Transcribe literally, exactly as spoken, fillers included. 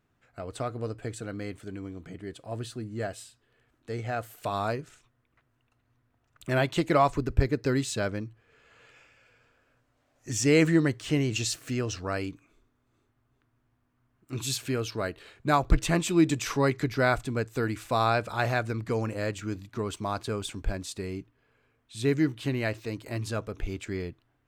I will talk about the picks that I made for the New England Patriots. Obviously, yes, they have five. And I kick it off with the pick at thirty-seven. Xavier McKinney just feels right. It just feels right. Now, potentially Detroit could draft him at thirty-five. I have them going edge with Gross Matos from Penn State. Xavier McKinney, I think, ends up a Patriot